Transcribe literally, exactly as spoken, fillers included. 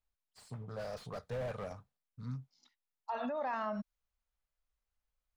sul- sulla Terra? Mm? Allora,